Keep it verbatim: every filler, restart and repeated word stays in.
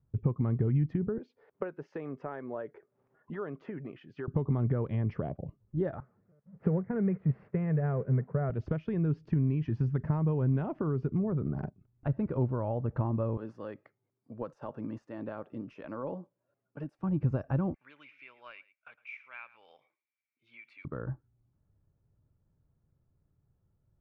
Pokemon Go YouTubers, but at the same time, like, you're in two niches. You're Pokemon Go and travel. Yeah. So what kind of makes you stand out in the crowd, especially in those two niches? Is the combo enough, or is it more than that? I think overall the combo is, like, what's helping me stand out in general. But it's funny because I, I don't really feel like a travel YouTuber.